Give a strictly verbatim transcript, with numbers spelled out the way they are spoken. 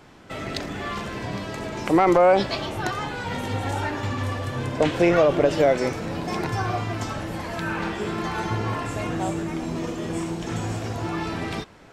Come on, boy. Son fijos los precios aquí.